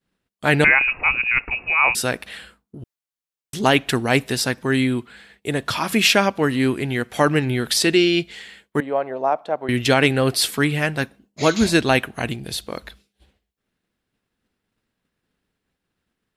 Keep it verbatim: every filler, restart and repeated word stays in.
I know it's like like to write this. Like, were you in a coffee shop? Were you in your apartment in New York City? Were you on your laptop? Were you jotting notes freehand? Like, what was it like writing this book?